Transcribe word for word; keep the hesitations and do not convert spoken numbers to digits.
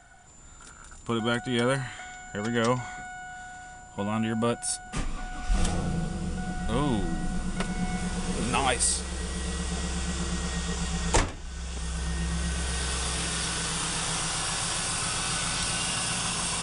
Put it back together. Here we go. Hold on to your butts. Oh, nice.